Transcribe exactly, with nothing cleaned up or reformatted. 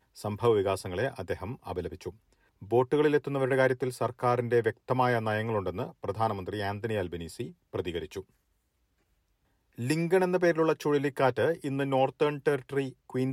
സംഭവ വികാസങ്ങളെ അദ്ദേഹം അപലപിച്ചു. ബോട്ടുകളിലെത്തുന്നവരുടെ കാര്യത്തിൽ സർക്കാരിന്റെ വ്യക്തമായ നയങ്ങളുണ്ടെന്ന് പ്രധാനമന്ത്രി ആന്റണി അൽബനീസി പ്രതികരിച്ചു. ലിങ്കൺ എന്ന പേരിലുള്ള ചുഴലിക്കാറ്റ് ഇന്ന് നോർത്തേൺ ടെറിട്ടറി, ക്വീൻ